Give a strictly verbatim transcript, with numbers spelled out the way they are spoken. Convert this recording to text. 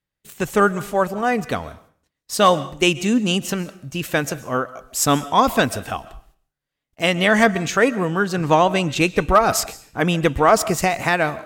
the third and fourth lines going. So they do need some defensive or some offensive help. And there have been trade rumors involving Jake DeBrusk. I mean, DeBrusk has had, had a